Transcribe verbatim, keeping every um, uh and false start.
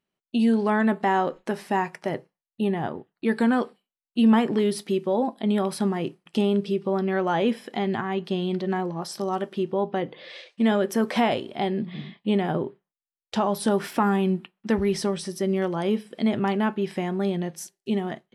you learn about the fact that, you know, you're going to, you might lose people and you also might gain people in your life. And I gained and I lost a lot of people, but, you know, it's okay. And, mm-hmm. you know, to also find the resources in your life, and it might not be family, and it's, you know, it,